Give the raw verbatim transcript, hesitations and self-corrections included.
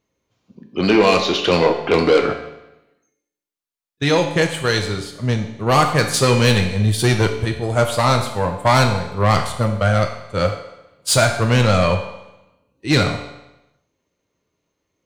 The nuances come come better. The old catchphrases, I mean, The Rock had so many, and you see that people have signs for them. Finally, The Rock's come back to Sacramento. You know,